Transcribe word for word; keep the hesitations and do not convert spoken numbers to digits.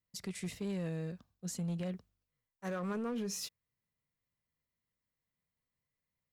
Qu'est-ce que tu fais euh, au Sénégal ? Alors maintenant, je suis